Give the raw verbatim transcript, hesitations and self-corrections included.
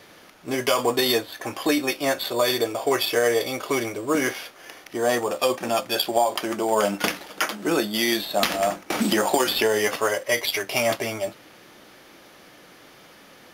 New Double D is completely insulated in the hoist area, including the roof. You're able to open up this walk-through door and really use uh, your hoist area for extra camping and